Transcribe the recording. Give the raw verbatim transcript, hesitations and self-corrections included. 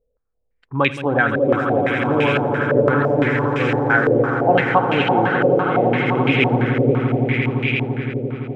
might slow down the pace a little bit more. On a couple of occasions,